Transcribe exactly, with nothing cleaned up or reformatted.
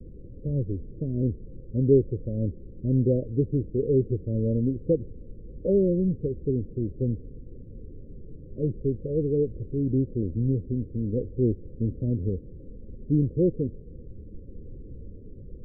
Size is fine and ultra-fine, and uh, this is the ultra-fine one, and it stops all insects getting through from aphids all the way up to three beetles. Nothing can get through inside here. The importance